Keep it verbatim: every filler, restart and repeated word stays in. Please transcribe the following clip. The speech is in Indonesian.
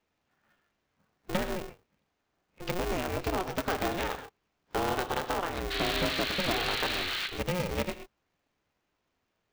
dan gimana ya, mungkin waktu itu keadaannya uh, rata-rata orang yang biasa itu nggak makan ya, jadi jadi